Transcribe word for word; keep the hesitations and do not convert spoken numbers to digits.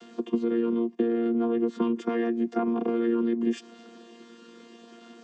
Foto z rejonu e, Nowego Sącza, jak i tam rejony bliższe.